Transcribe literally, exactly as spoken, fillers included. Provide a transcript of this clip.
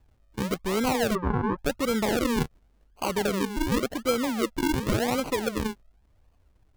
இந்த பேனாவோட முப்பத்தி ரெண்டாயிரம் அதோட எடுத்துட்டேன்னு எப்படி வேலை சொல்லுது?